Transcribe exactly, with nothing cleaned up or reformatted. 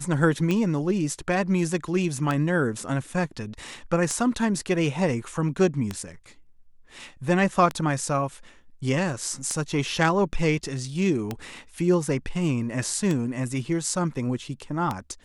doesn't hurt me in the least. Bad music leaves my nerves unaffected, but I sometimes get a headache from good music. Then I thought to myself, yes, such a shallow pate as you feels a pain as soon as he hears something which he cannot